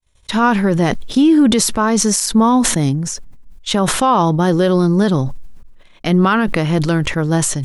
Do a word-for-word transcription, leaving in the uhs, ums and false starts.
taught her that he who despises small things shall fall by little and little, and Monica had learned her lesson.